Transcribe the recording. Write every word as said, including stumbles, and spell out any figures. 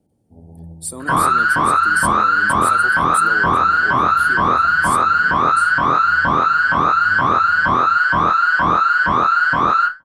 Sonar signatures of these star range are several times lower than the older Kira-class sonar range.